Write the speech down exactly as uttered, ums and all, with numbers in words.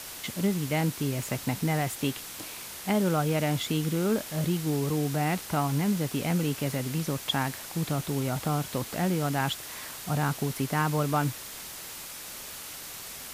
és röviden té eszeknek nevezték. Erről a jelenségről Rigó Róbert, a Nemzeti Emlékezet Bizottság kutatója tartott előadást a Rákóczi táborban.